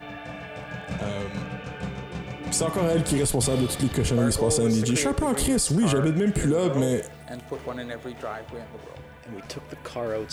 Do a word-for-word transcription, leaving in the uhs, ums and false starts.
Euh, c'est encore elle qui est responsable de toutes les cochonneries qui se passaient à N D G. Je suis un peu en crise, oui, j'habite même plus là, mais...